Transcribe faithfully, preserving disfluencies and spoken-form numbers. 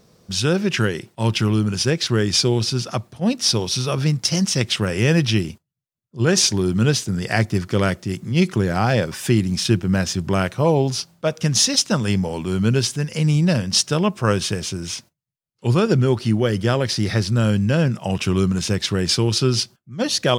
Observatory. Ultraluminous X-ray sources are point sources of intense X-ray energy, less luminous than the active galactic nuclei of feeding supermassive black holes, but consistently more luminous than any known stellar processes. Although the Milky Way galaxy has no known ultraluminous X-ray sources, most galaxies